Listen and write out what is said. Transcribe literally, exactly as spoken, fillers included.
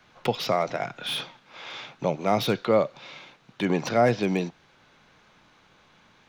pourcentage. Donc, dans ce cas, deux mille treize deux mille